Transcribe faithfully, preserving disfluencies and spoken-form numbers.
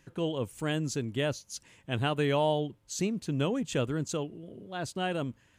circle of friends and guests and how they all seem to know each other. And so last night I'm